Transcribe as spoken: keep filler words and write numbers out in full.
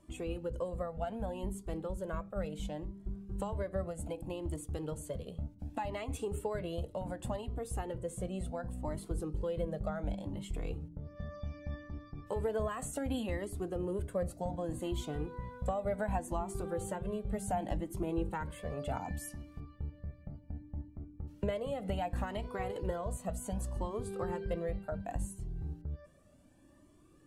Tree with over one million spindles in operation, Fall River was nicknamed the Spindle City. By nineteen forty, over twenty percent of the city's workforce was employed in the garment industry. Over the last thirty years, with a move towards globalization, Fall River has lost over seventy percent of its manufacturing jobs. Many of the iconic granite mills have since closed or have been repurposed.